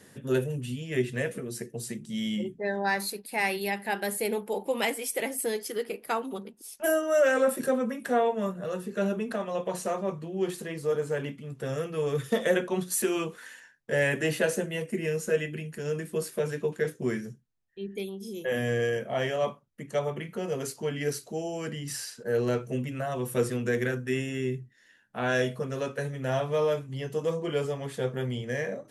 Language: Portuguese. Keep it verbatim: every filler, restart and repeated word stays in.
levam dias, né, para você conseguir. Então, eu acho que aí acaba sendo um pouco mais estressante do que calmante. Não, ela ficava bem calma, ela ficava bem calma, ela passava duas, três horas ali pintando, era como se eu é, deixasse a minha criança ali brincando e fosse fazer qualquer coisa. Entendi. É, aí ela ficava brincando, ela escolhia as cores, ela combinava, fazia um degradê. Aí quando ela terminava, ela vinha toda orgulhosa mostrar pra mim, né?